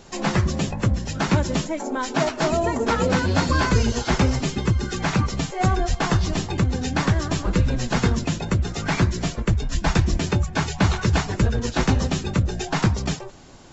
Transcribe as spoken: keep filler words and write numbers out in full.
Cause it takes my breath away. Tell me what you're feeling now. I'm digging into them. Tell me what you're feeling.